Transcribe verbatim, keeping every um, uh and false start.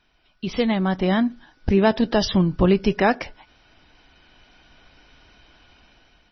Izena ematean, pribatutasun politikak